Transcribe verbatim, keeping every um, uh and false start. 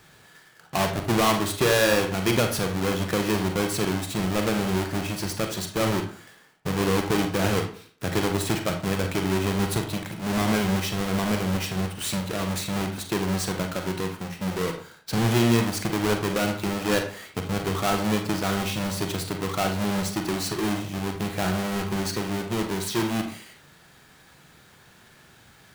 A pokud vám prostě navigace bude říkat, že vůbec se do Ústí nad Labem nejrychlejší cesta přes Prahu nebo do okolí Prahy, tak je to prostě špatně, tak je důležité něco v těch, my máme vymyšlenou, nemáme vymyšlenou tu síť a musíme ji prostě vymyslet tak, aby to funkční bylo. Samozřejmě vždycky to bude problém tím, že jakmile procházíme ty záležití místy, často procházíme místy, které jsou i životně chráněné jako blízké životního prostředí,